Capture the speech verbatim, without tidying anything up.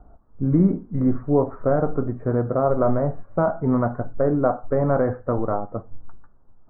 Lì gli fu offerto di celebrare la messa in una cappella appena restaurata.